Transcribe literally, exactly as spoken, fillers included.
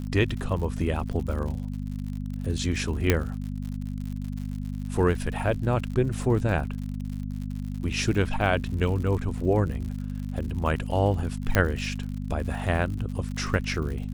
did come of the apple barrel, as you shall hear. For if it had not been for that, we should have had no note of warning, and might all have perished by the hand of treachery.